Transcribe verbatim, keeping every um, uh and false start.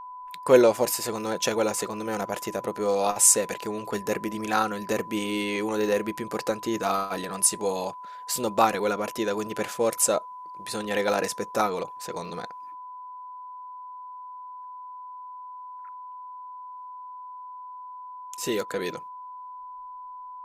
Quello forse secondo me, cioè quella secondo me è una partita proprio a sé, perché comunque il derby di Milano, il derby, uno dei derby più importanti d'Italia, non si può snobbare quella partita, quindi per forza bisogna regalare spettacolo, secondo me. Sì, ho capito.